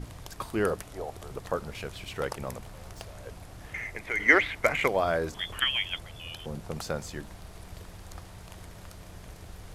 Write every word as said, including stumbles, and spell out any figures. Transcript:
it's clear appeal for the partnerships you're striking on the side. And so you're specialized in some sense. You're